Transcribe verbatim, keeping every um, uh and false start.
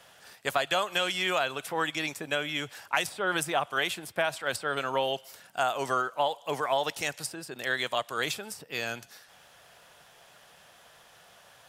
If I don't know you, I look forward to getting to know you. I serve as the operations pastor. I serve in a role uh, over, all, over all the campuses in the area of operations. And